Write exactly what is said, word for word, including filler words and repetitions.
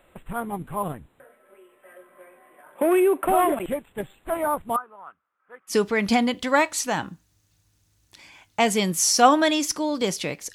This time I'm calling. Who are you calling? Tell your kids to stay off my lawn. Superintendent directs them. As in so many school districts,